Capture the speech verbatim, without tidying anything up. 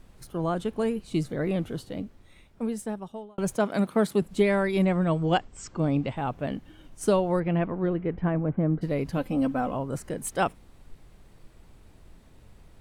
Astrologically, she's very interesting. And we just have a whole lot of stuff. And, of course, with J R, you never know what's going to happen. So we're going to have a really good time with him today talking about all this good stuff.